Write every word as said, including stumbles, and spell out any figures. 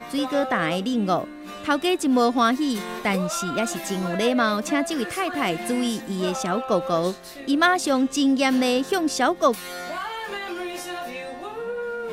水果大的礼物。头家真无欢喜，但是也是真有礼貌，请这位太太注意伊的小狗狗，伊马上真严厉向小狗。